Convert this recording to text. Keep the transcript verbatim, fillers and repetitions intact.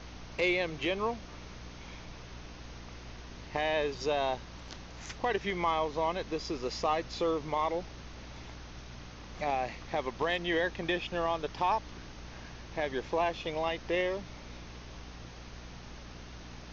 A M General. Has uh, quite a few miles on it. This is a side serve model. Uh, have a brand new air conditioner on the top. Have your flashing light there.